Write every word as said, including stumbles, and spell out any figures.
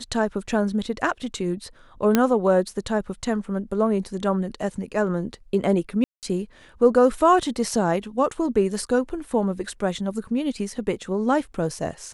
type of transmitted aptitudes, or in other words, the type of temperament belonging to the dominant ethnic element in any community, will go far to decide what will be the scope and form of expression of the community's habitual life process.